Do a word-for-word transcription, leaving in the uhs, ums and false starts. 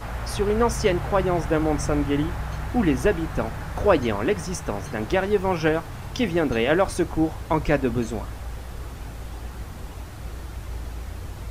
sur une ancienne croyance d'un monde Sangheili où les habitants croyaient en l'existence d'un guerrier vengeur qui viendrait à leur secours en cas de besoin.